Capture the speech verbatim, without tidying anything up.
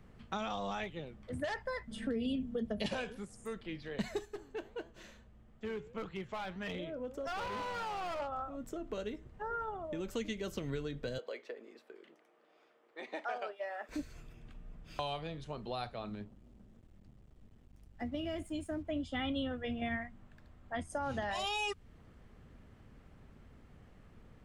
I don't like it. Is that that tree with the face? Yeah, it's a spooky tree. Dude, spooky five me. Hey, what's up, buddy? Oh! What's up, buddy? Oh! He looks like he got some really bad, like, Chinese food. Oh, yeah. Oh, everything just went black on me. I think I see something shiny over here. I saw that. Oh!